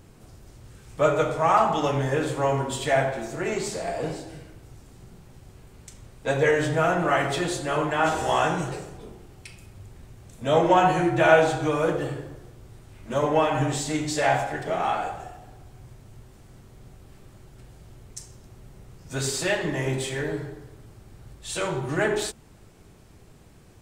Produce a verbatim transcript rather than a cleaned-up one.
But the problem is, Romans chapter three says that there is none righteous, no, not one. No one who does good, no one who seeks after God. The sin nature so grips